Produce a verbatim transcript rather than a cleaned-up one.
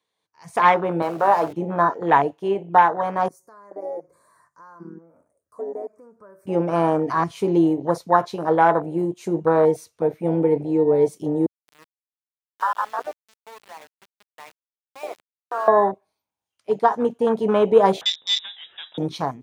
As I remember, I did not like it, but when I started um, collecting perfume and actually was watching a lot of YouTubers, perfume reviewers in YouTube, another like so it got me thinking maybe I should chance.